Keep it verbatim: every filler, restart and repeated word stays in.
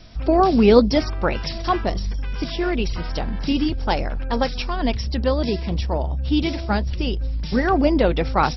four-wheel disc brakes, compass, security system, C D player, electronic stability control, heated front seats, rear window defroster.